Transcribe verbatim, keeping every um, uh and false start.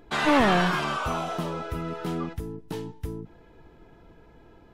Hair.